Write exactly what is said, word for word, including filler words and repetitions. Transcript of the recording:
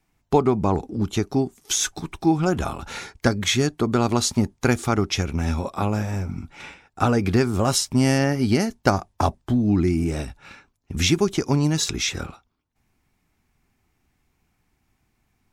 podobalo útěku, v skutku hledal, takže to byla vlastně trefa do černého, ale... Ale kde vlastně je ta Apulie? V životě o ní neslyšel.